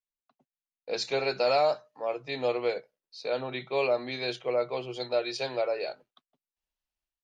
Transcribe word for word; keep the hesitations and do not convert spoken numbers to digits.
Ezkerretara, Martin Orbe, Zeanuriko Lanbide Eskolako zuzendari zen garaian.